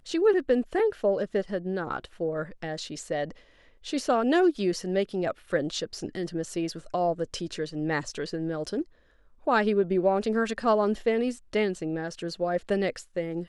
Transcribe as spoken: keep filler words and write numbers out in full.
She would have been thankful if it had not, for, as she said, she saw no use in making up friendships and intimacies with all the teachers and masters in Milton. Why, he would be wanting her to call on Fanny's dancing-master's wife the next thing.